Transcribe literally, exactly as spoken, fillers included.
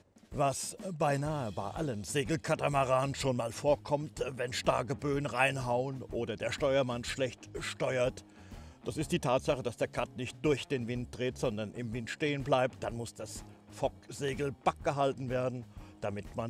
Was beinahe bei allen Segelkatamaranen schon mal vorkommt, wenn starke Böen reinhauen oder der Steuermann schlecht steuert, das ist die Tatsache, dass der Kat nicht durch den Wind dreht, sondern im Wind stehen bleibt. Dann muss das Focksegel back gehalten werden, damit man